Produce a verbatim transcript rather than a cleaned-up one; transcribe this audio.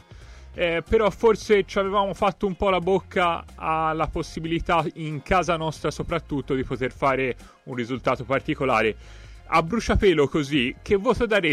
Eh, però forse ci avevamo fatto un po' la bocca alla possibilità in casa nostra soprattutto di poter fare un risultato particolare. A bruciapelo così, che voto darete